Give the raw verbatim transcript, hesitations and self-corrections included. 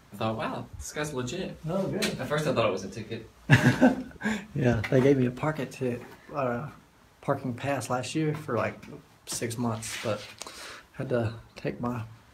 I thought, wow, this guy's legit. Oh, good. At first I thought it was a ticket. Yeah, they gave me a parking ticket, uh, parking pass last year for like six months, but had to take my